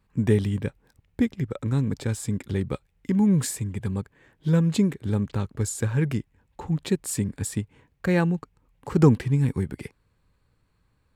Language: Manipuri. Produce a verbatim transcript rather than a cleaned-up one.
ꯗꯦꯜꯂꯤꯗ ꯄꯤꯛꯂꯤꯕ ꯑꯉꯥꯡꯃꯆꯥꯁꯤꯡ ꯂꯩꯕ ꯏꯃꯨꯡꯁꯤꯡꯒꯤꯗꯃꯛ ꯂꯝꯖꯤꯡ-ꯂꯝꯇꯥꯛꯄ ꯁꯍꯔꯒꯤ ꯈꯣꯡꯆꯠꯁꯤꯡ ꯑꯁꯤ ꯀꯌꯥꯃꯨꯛ ꯈꯨꯗꯣꯡꯊꯤꯅꯤꯡꯉꯥꯏ ꯑꯣꯏꯕꯒꯦ?